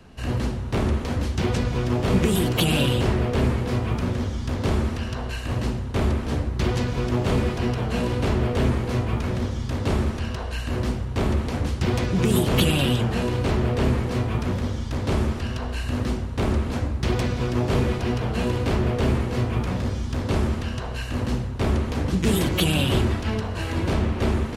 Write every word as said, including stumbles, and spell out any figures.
Be gay. Be gay. Be gay.